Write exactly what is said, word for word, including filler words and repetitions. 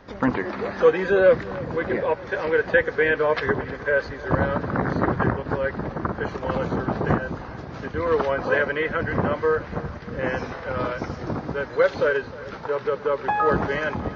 Sprinter. So these are, we can, yeah. I'm going to take a band off here, we can pass these around, you can see what they look like. Fish and Wildlife Service band. The newer ones, they have an eight hundred number, and uh, the website is w w w dot report band